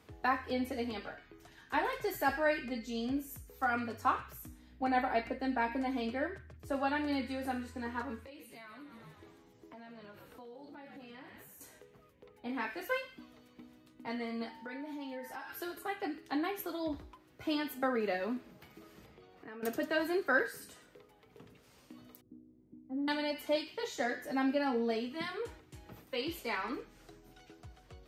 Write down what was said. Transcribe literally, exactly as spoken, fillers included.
back into the hamper. I like to separate the jeans from the tops whenever I put them back in the hanger. So what I'm gonna do is I'm just gonna have them face down and I'm gonna fold my pants in half this way and then bring the hangers up. So it's like a, a nice little pants burrito. And I'm gonna put those in first. And then I'm gonna take the shirts and I'm gonna lay them face down.